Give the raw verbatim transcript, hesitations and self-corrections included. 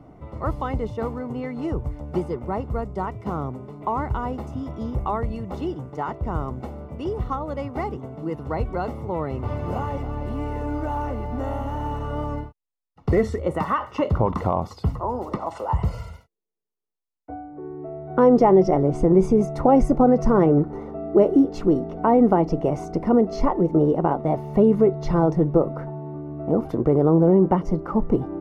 Or find a showroom near you. Visit right rug dot com, R I T E R U G dot com. Be holiday ready with Right Rug Flooring. Right here, right now. This is a Hat Trick podcast. Oh, lovely. I'm Janet Ellis, and this is Twice Upon a Time, where each week I invite a guest to come and chat with me about their favourite childhood book. They often bring along their own battered copy.